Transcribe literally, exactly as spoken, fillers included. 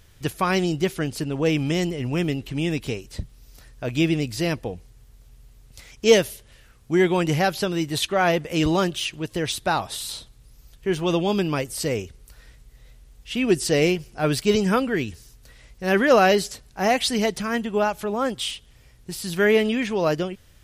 defining difference in the way men and women communicate. I'll give you an example. If we are going to have somebody describe a lunch with their spouse, here's what a woman might say. She would say, I was getting hungry, and I realized I actually had time to go out for lunch. This is very unusual. I don't